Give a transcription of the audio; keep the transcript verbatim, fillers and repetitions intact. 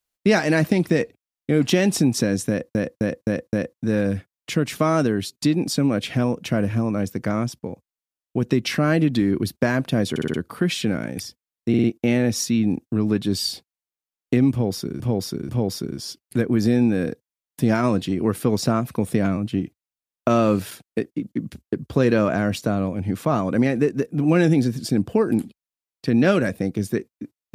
Yeah, and I think that, you know, Jensen says that that that that, that the church fathers didn't so much hell, try to Hellenize the gospel. What they tried to do was baptize or, or Christianize the antecedent religious impulses, impulses, impulses that was in the theology or philosophical theology of Plato, Aristotle, and who followed. I mean, the, the, one of the things that's important to note, I think, is that